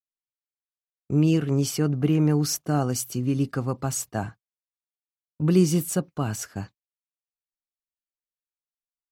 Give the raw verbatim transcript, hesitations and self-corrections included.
Мир несет бремя усталости Великого Поста. Близится Пасха.